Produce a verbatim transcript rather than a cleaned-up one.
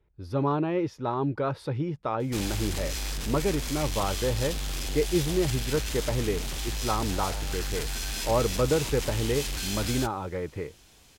زمانہ اسلام کا صحیح تعین نہیں ہے مگر اتنا واضح ہے کہ اذن ہجرت کے پہلے اسلام لا چکے تھے اور بدر سے پہلے مدینہ آ گئے تھے۔